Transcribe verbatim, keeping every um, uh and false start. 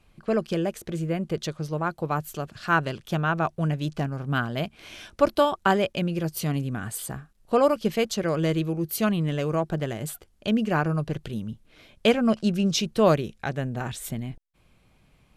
quello che l'ex presidente cecoslovacco Václav Havel chiamava una vita normale, portò alle emigrazioni di massa. Coloro che fecero le rivoluzioni nell'Europa dell'Est emigrarono per primi. Erano i vincitori ad andarsene.